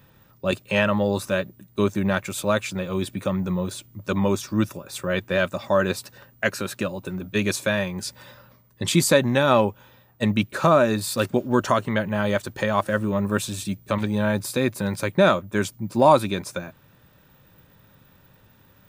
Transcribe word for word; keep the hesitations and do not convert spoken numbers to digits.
like animals that go through natural selection, they always become the most the most ruthless, right? They have the hardest exoskeleton, the biggest fangs. And she said no. And because, like what we're talking about now, you have to pay off everyone versus you come to the United States, and it's like, no, there's laws against that.